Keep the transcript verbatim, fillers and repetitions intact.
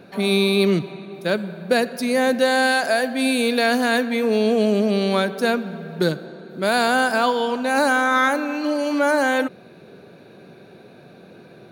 الرحيم تبت يدا أبي لهب وتب ما أغنى عنه ماله